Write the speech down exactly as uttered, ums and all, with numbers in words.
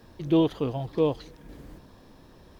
D'autres encore